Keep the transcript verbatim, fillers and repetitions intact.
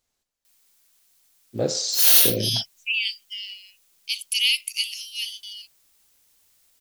بس. حرفيا التراك اللي هو